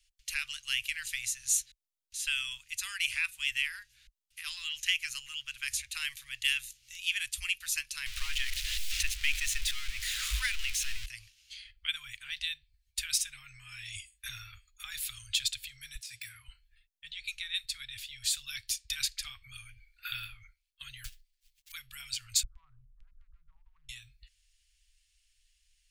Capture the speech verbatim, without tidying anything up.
tablet-like interfaces. So it's already halfway there. All it'll take is a little bit of extra time from a dev, even a twenty percent time project, to make this into an incredibly exciting thing. By the way, I did test it on my uh, iPhone just a few minutes ago, and you can get into it if you select desktop mode um, on your web browser on Safari.